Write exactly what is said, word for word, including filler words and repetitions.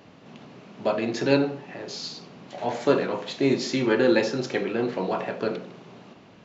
but the incident has offered an opportunity to see whether lessons can be learned from what happened